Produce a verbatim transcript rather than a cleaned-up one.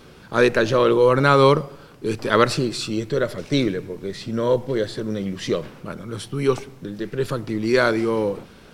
ha detallado el gobernador, este, a ver si, si esto era factible, porque si no podía ser una ilusión. Bueno, los estudios de prefactibilidad, digo,